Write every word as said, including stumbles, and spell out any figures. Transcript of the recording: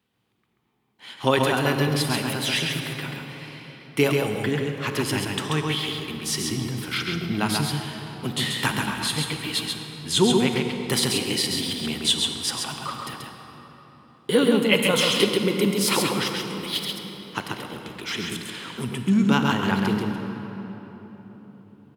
Heute allerdings war etwas schiefgegangen. Der Onkel hatte sein Täubchen im Zylinder verschwinden lassen und dann war es weg gewesen. So weg, dass er es nicht mehr zurückzaubern konnte. Irgendetwas stimmt mit dem Zauberspruch nicht, hat der Onkel geschimpft und überall nach dem